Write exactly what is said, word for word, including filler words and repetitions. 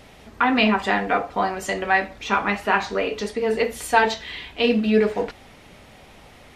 I may have to end up pulling this into my Shop My Stash late just because it's such a beautiful